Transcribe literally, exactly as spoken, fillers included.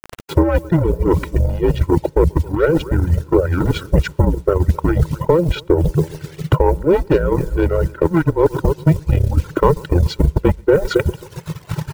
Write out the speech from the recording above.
Selecting a brook in the edge of a clump of raspberry briars, which grew about a great pine stump, Tom lay down, and I covered him up completely with the contents of the big basket.